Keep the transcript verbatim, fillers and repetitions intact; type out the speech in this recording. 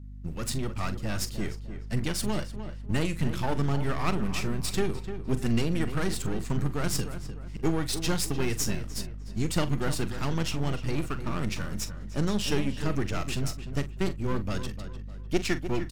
What's in your podcast queue. And guess what? Now you can call them on your auto insurance too, with the Name Your Price tool from Progressive. It works just the way it sounds. You tell Progressive how much you want to pay for car insurance, and they'll show you coverage options that fit your budget. Get your quote